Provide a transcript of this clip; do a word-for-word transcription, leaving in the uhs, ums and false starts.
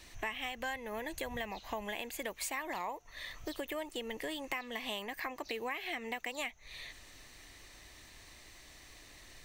Và hai bên nữa, nói chung là một thùng là em sẽ đục sáu lỗ. Quý cô chú anh chị mình cứ yên tâm là hàng nó không có bị quá hầm đâu cả nhà.